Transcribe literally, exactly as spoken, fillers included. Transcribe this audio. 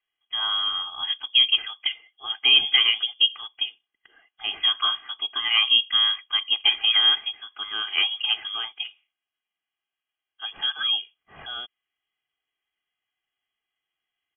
어, bikin rutin. Ustedes están en dificulty. Eso posso que paralica, pode terminar, isso tudo é inconforte. Passando isso.